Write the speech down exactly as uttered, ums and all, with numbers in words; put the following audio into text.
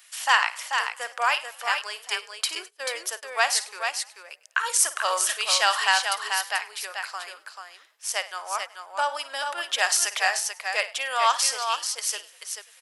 Fact, fact, the Bright family did two-thirds of the rescuing. rescuing. I suppose we shall have to respect your claim, claim, said Noah. But remember, Jessica, that generosity is a